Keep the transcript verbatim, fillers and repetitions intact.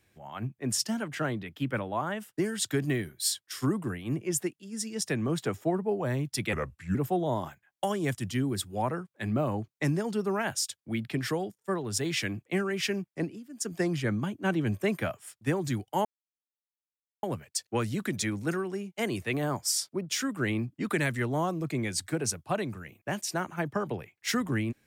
lawn, instead of trying to keep it alive, there's good news. TruGreen is the easiest and most affordable way to get a beautiful lawn. All you have to do is water and mow, and they'll do the rest. Weed control, fertilization, aeration, and even some things you might not even think of. They'll do all All of it, while you can do literally anything else. With TruGreen, you can have your lawn looking as good as a putting green. That's not hyperbole. TruGreen